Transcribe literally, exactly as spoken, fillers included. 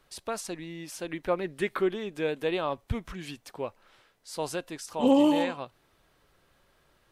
L'espace, ça lui, ça lui permet de décoller et de, d'aller un peu plus vite, quoi. Sans être extraordinaire. Oh